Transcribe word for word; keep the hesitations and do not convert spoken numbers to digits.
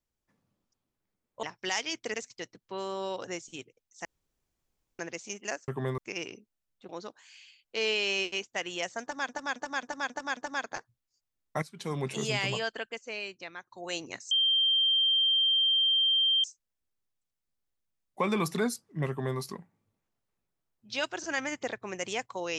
La playa y tres que yo te puedo decir. San Andrés Islas, Recomiendo. que hermoso. Eh, estaría Santa Marta, Marta, Marta, Marta, Marta, Marta. ¿Has escuchado mucho de Y Santa hay Marta? otro que se llama Coveñas. ¿Cuál de los tres me recomiendas tú? Yo personalmente te recomendaría Coveñas.